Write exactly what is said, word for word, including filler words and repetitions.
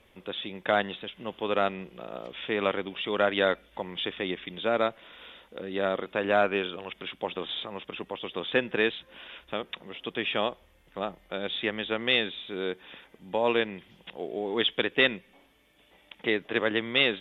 trenta-cinc anys no podran fer la reducció horària com se feia fins ara, hi ha retallades en els pressupostos dels, en els pressupostos dels centres, tot això, clar, si a més a més volen o, o es pretén que treballem més